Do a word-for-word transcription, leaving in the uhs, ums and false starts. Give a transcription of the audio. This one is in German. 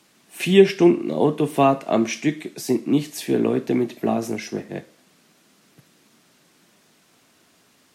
Vier Stunden Autofahrt am Stück sind nichts für Leute mit Blasenschwäche.